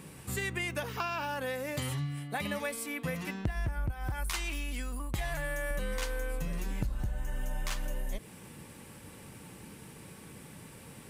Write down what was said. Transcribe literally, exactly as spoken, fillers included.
She be the hottest, liking the way she break it down. I see you, girl.